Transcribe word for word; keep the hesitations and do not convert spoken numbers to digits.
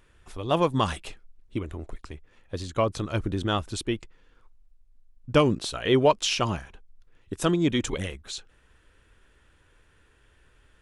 For the love of Mike, he went on quickly, as his godson opened his mouth to speak, don't say what's shired. It's something you do to eggs.